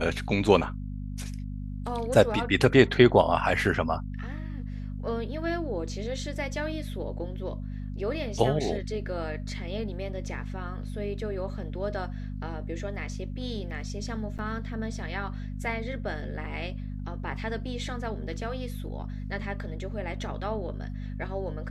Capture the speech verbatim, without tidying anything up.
工作呢？哦，我在比比特币推广啊，还是什么？啊，呃，因为我其实是在交易所工作，有点像是哦，这个产业里面的甲方，所以就有很多的呃，比如说哪些币、哪些项目方，他们想要在日本来呃把他的币上在我们的交易所，那他可能就会来找到我们，然后我们